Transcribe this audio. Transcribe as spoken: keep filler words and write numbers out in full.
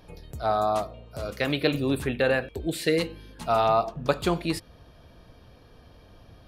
chemical UV filter है, तो उससे आ, बच्चों की